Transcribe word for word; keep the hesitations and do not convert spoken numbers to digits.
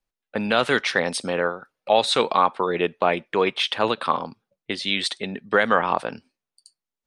Another transmitter, also operated by Deutsche Telekom, is used in Bremerhaven.